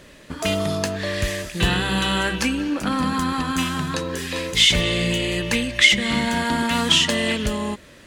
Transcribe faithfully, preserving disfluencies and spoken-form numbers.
לדמעה שביקשה שלא